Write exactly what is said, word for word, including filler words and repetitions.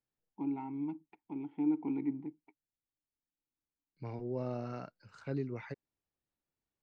ولا عمك ولا خالك ولا جدك؟ ما هو الخال الوحيد